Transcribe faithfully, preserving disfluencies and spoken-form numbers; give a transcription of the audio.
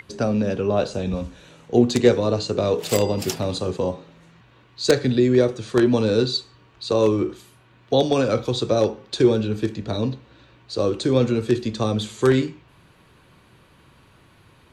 Down there, the lights ain't on. Altogether, that's about twelve hundred pounds so far. Secondly, we have the three monitors. So one monitor costs about two hundred and fifty pounds. So two hundred and fifty times three